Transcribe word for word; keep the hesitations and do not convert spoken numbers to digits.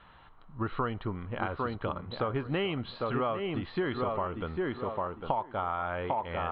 referring to him as referring his gun. So his names so throughout his names the series so far have been Hawkeye, Hawkeye and